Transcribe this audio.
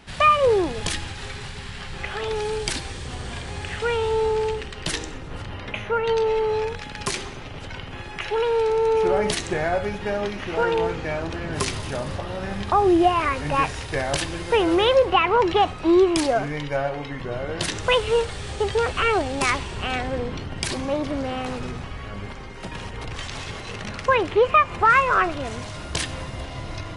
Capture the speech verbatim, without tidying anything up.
Bang! Tring, tring, tring, tring. Should I stab his belly? Should tring. I run down there and jump on him? Oh yeah, and that. Just stab him in the Wait, belly? Maybe that will get easier. You think that will be better? Wait, he's, he's not angry, not angry. You made him angry. Wait, he has fire on him.